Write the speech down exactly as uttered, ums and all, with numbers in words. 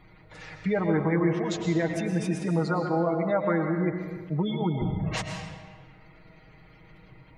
Первые боевые пуски реактивной системы залпового огня произвели в июне.